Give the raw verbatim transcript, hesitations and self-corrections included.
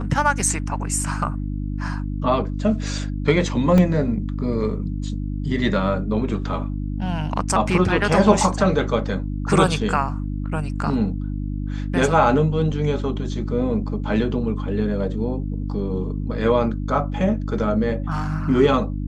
편하게 수입하고 있어. 아, 참, 되게 전망 있는 그 일이다. 너무 좋다. 응, 어차피 앞으로도 계속 반려동물 시장. 확장될 것 같아요. 그렇지. 그러니까, 그러니까. 응. 그래서, 내가 아는 분 중에서도 지금 그 반려동물 관련해가지고 그뭐 애완 카페, 그 다음에 아, 요양,